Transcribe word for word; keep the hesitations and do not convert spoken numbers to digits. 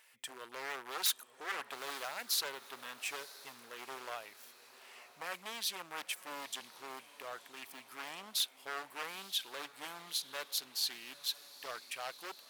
to a lower risk or delayed onset of dementia in later life. Magnesium-rich foods include dark leafy greens, whole grains, legumes, nuts and seeds, dark chocolate,